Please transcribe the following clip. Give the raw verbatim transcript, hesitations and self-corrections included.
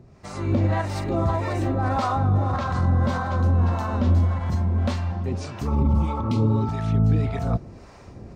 See that's going wrong. It's a great world if you're big enough.